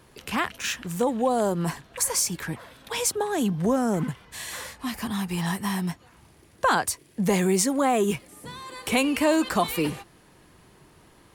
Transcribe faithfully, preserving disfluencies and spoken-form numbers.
Catch the worm. What's the secret? Where's my worm? Why can't I be like them? But there is a way. Kenco Coffee.